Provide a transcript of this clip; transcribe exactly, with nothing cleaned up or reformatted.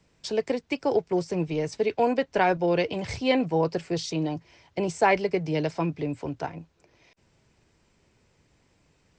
sal 'n kritieke oplossing wees vir die onbetroubare en geen watervoorsiening in die suidelike dele van Bloemfontein.